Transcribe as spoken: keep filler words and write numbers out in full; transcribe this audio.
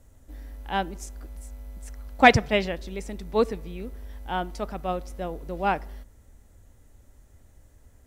Um, it's, it's quite a pleasure to listen to both of you um, talk about the, the work.